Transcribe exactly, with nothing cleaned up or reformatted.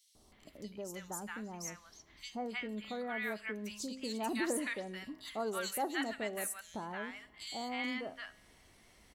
if there was dancing, I was helping, choreographing, teaching others, and always, doesn't matter what style. And